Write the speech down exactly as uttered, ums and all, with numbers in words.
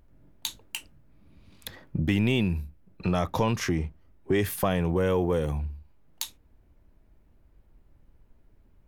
Benin na country wey fine well well.